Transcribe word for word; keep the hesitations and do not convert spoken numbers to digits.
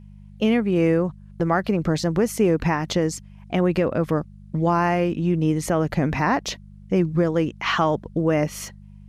interview the marketing person with C O Patches, and we go over why you need a silicone patch. They really help with